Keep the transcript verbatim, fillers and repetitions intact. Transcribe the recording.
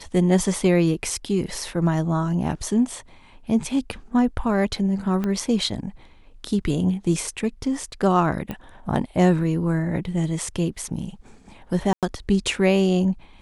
to the necessary excuse for my long absence and take my part in the conversation, keeping the strictest guard on every word that escapes me, without betraying